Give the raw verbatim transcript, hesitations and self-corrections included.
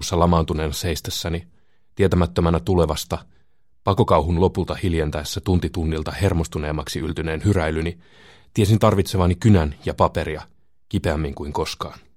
lamaantuneena seistessäni, tietämättömänä tulevasta, pakokauhun lopulta hiljentäessä tunti tunnilta hermostuneemmaksi yltyneen hyräilyni, tiesin tarvitsevani kynän ja paperia, kipeämmin kuin koskaan.